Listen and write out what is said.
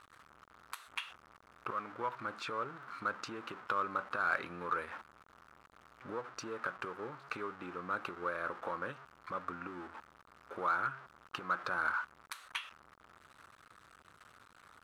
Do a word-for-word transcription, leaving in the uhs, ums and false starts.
Twon gwok macol matye ki tol matar ingute. Gwok tye ka tuko ki odilo ma kiwero kome ma blue, kwar ki matar.